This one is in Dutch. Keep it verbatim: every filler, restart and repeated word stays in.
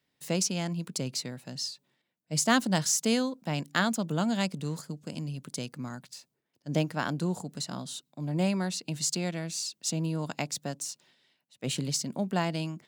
V C N Hypotheekservice. Wij staan vandaag stil bij een aantal belangrijke doelgroepen in de hypotheekmarkt. Dan denken we aan doelgroepen zoals ondernemers, investeerders, senioren, expats, specialisten in opleiding,